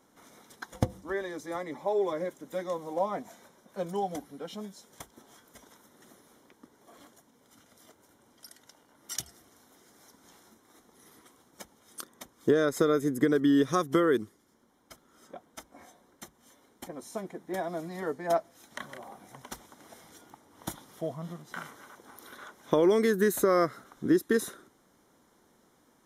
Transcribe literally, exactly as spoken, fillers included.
really is the only hole I have to dig on the line in normal conditions. Yeah, so that it's going to be half buried. Yeah. Going to sink it down in there about oh, four hundred or so. How long is this uh, this piece?